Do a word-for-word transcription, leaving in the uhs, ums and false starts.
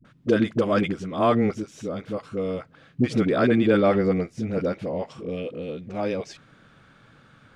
da liegt noch einiges im Argen. Es ist einfach äh, nicht nur die eine Niederlage, sondern es sind halt einfach auch äh, drei aus